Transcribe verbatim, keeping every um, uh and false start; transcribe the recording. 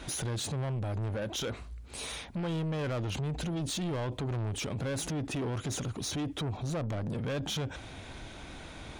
Srećno vam badnje veče. Moje ime je Radoš Mitrović i u Autogramu ću vam predstaviti orkestarsku svitu za badnje veče